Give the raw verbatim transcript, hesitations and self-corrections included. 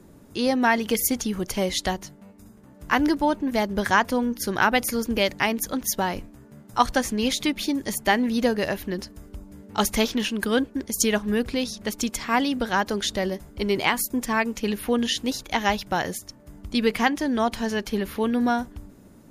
ehemalige City Hotel statt. Angeboten werden Beratungen zum Arbeitslosengeld eins und zwei. Auch das Nähstübchen ist dann wieder geöffnet. Aus technischen Gründen ist jedoch möglich, dass die Tali-Beratungsstelle in den ersten Tagen telefonisch nicht erreichbar ist. Die bekannte Nordhäuser Telefonnummer